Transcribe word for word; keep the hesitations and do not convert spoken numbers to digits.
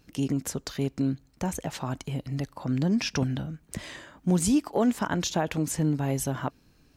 gegenzutreten. Das erfahrt ihr in der kommenden Stunde. Musik- und Veranstaltungshinweise habt